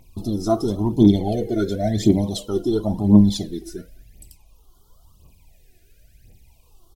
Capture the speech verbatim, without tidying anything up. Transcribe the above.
Utilizzato dal gruppo di lavoro per ragionare sui vari aspetti che compongono il servizio.